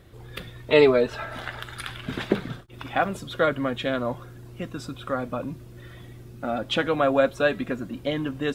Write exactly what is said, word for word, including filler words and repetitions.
Anyways, if you haven't subscribed to my channel, hit the subscribe button. Uh, check out my website, because at the end of this